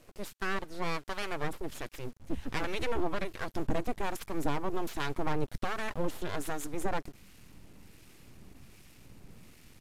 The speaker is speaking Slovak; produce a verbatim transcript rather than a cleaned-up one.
štart, že to vieme vlastne všetci. Ale my ideme hovoriť o tom pretekárskom závodnom sánkovaní, ktoré už zase vyzerá